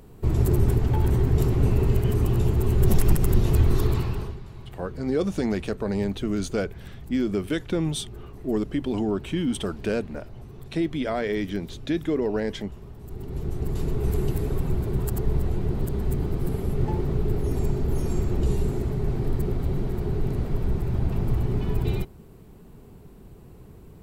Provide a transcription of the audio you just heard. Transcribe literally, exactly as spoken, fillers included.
And the other thing they kept running into is that either the victims or the people who were accused are dead now. K B I agents did go to a ranch and